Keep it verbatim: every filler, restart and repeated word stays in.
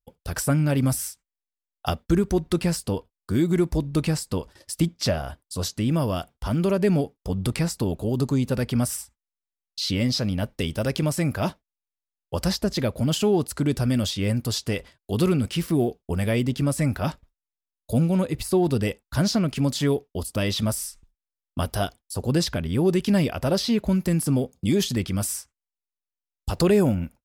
たくさんあります。Apple Podcast、Google Podcast、Stitcher、そして今はパンドラでもポッドキャストを購読いただきます。支援者になっていただけませんか？私たちがこのショーを作るための支援としてごドルの寄付をお願いできませんか？今後のエピソードで感謝の気持ちをお伝えします。また、そこでしか利用できない新しいコンテンツも入手できます。パトレオン、